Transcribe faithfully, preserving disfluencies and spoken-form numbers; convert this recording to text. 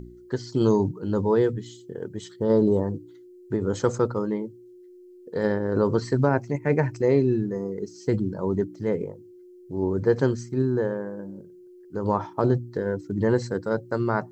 قصة النب- النبوية مش مش خيال يعني، بيبقى شفرة كونية. آه لو بصيت بقى هتلاقي حاجة، هتلاقي ال- السجن أو الابتلاء يعني. وده تمثيل آه لمرحلة آه فقدان السيطرة التامة على